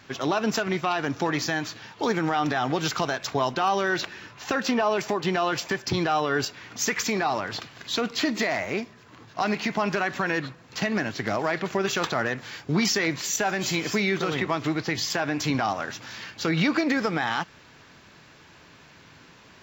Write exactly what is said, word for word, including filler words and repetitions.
eleven seventy-five and forty cents. We'll even round down. We'll just call that twelve dollars, thirteen dollars, fourteen dollars, fifteen dollars, sixteen dollars. So today, on the coupon that I printed ten minutes ago, right before the show started, we saved seventeen. If we use those coupons, we would save seventeen dollars. So you can do the math.